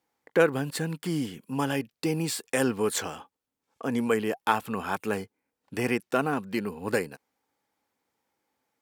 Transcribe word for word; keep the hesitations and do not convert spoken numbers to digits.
Doctor भन्छन् कि मलाई टेनिस एल्बो छ अनि मैले आफ्नो हातलाई धेरै तनाव दिनु हुँदैन।